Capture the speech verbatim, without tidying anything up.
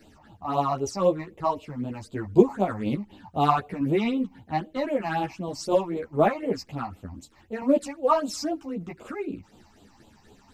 uh, the Soviet Culture Minister Bukharin uh, convened an international Soviet writers' conference in which it was simply decreed